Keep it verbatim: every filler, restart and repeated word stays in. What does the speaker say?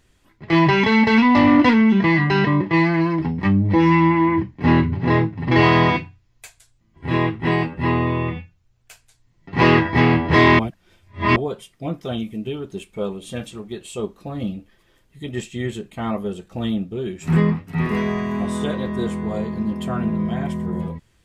One thing you can do with this pedal is, since it'll get so clean, you can just use it kind of as a clean boost by setting it this way and then turning the master up.